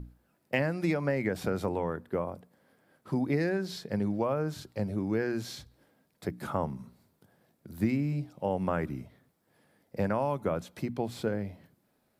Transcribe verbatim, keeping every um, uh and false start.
and the Omega, says the Lord God, who is and who was and who is to come, the Almighty. And all God's people say,